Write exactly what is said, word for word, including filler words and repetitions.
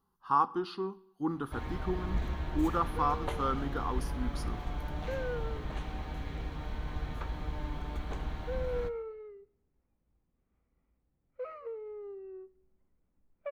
Haarbüschel, runde Verdickungen oder fadenförmige Auswüchse.